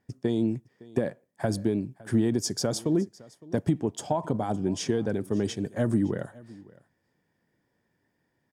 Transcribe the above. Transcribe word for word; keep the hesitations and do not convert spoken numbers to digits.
thing that has been created successfully, that people talk about it and share that information everywhere.